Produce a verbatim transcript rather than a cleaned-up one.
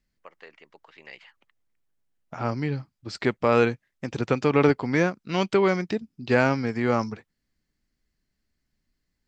Parte del tiempo cocina ella. Ah, mira, pues qué padre. Entre tanto hablar de comida, no te voy a mentir, ya me dio hambre.